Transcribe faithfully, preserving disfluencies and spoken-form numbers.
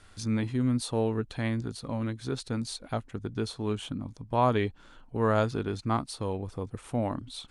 And the human soul retains its own existence after the dissolution of the body, whereas it is not so with other forms.